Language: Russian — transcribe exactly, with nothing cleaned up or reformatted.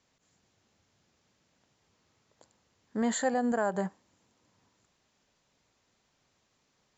мишель андраде